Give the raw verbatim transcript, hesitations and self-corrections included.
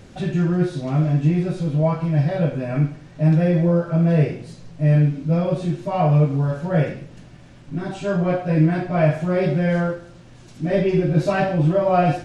To Jerusalem, and Jesus was walking ahead of them, and they were amazed, and those who followed were afraid. Not sure what they meant by afraid there. Maybe the disciples realized